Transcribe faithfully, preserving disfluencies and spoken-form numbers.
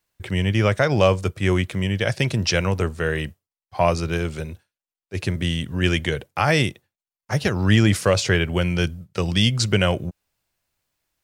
community. Like I love the P O E community. I think in general, they're very positive and they can be really good. I, I get really frustrated when the, the league's been out